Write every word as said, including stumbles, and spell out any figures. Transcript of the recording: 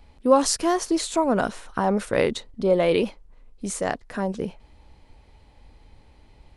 "You are scarcely strong enough, I am afraid, dear lady," he said kindly.